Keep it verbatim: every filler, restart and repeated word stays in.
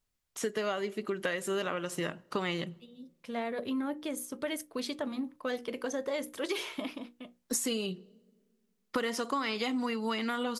se te va a dificultar eso de la velocidad con ella. Sí, claro. Y no, que es súper squishy también. Cualquier cosa te destruye. Sí, por eso con ella es muy bueno los